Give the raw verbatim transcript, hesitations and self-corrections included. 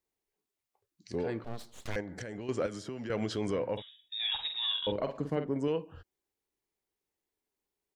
So, kein groß. Kein, kein groß, also schon, wir haben uns schon so oft auch abgefuckt und so.